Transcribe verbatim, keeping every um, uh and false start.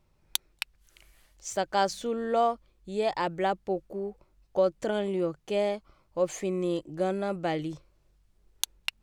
Sakasul lo ye abla poku kotran liokɛ hɔfini gana bali.